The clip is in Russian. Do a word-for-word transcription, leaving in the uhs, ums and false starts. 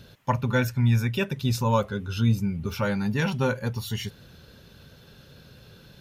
В португальском языке такие слова, как «жизнь», «душа» и «надежда» — это существует.